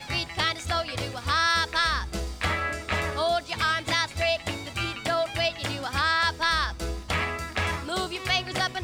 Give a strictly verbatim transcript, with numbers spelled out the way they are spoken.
Beat kinda slow, you do a hop, hop. Hold your arms out straight, keep the beat, don't wait, you do a hop, hop. Move your fingers up and